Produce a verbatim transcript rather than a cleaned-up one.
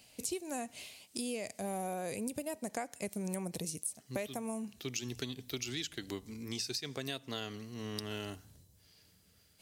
и э, непонятно, как это на нем отразится. Ну, Поэтому... Тут, тут, же не, тут же, видишь, как бы не совсем понятно... Э...